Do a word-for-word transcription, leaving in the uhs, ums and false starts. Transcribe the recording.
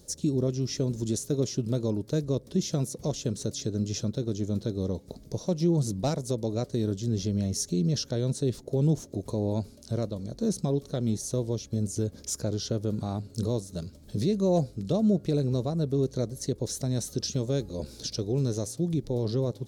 Piłsudski urodził się dwudziestego siódmego lutego tysiąc osiemset siedemdziesiątego dziewiątego roku. Pochodził z bardzo bogatej rodziny ziemiańskiej mieszkającej w Kłonówku koło Radomia. To jest malutka miejscowość między Skaryszewem a Gozdem. W jego domu pielęgnowane były tradycje powstania styczniowego. Szczególne zasługi położyła tutaj